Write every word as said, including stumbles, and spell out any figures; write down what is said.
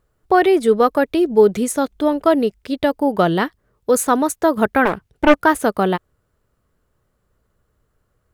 ପରେ ଯୁବକଟି ବୋଧିସତ୍ତ୍ୱଙ୍କ ନିକିଟକୁ ଗଲା ଓ ସମସ୍ତ ଘଟଣା ପ୍ରକାଶ କଲା ।